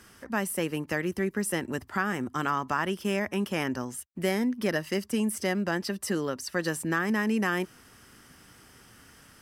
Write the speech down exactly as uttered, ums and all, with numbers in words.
by saving thirty-three percent with Prime on all body care and candles. Then get a fifteen-stem bunch of tulips for just nine ninety-nine.